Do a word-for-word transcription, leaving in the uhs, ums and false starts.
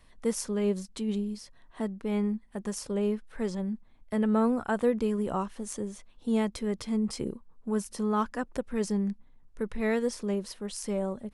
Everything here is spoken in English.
The slave's duties had been at the slave prison, and among other daily offices he had to attend to was to lock up the prison, prepare the slaves for sale, et